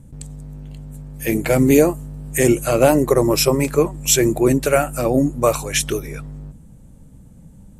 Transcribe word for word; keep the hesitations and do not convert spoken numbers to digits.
En cambio, el Adán cromosómico se encuentra aún bajo estudio.